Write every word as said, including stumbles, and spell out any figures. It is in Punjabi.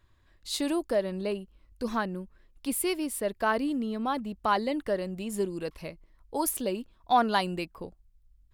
ਸ਼ੁਰੂ ਕਰਨ ਲਈ, ਤੁਹਾਨੂੰ ਕਿਸੇ ਵੀ ਸਰਕਾਰੀ ਨਿਯਮਾਂ ਦੀ ਪਾਲਣਾ ਕਰਨ ਦੀ ਜ਼ਰੂਰਤ ਹੈ, ਉਸ ਲਈ ਔਨਲਾਈਨ ਦੇਖੋ।